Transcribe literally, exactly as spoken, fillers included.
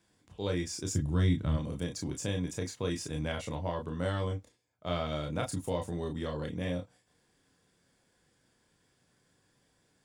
place. It's a great um, event to attend. It takes place in National Harbor, Maryland, uh, not too far from where we are right now.